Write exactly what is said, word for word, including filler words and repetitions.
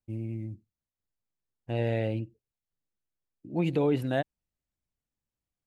Hum, é, os dois, né?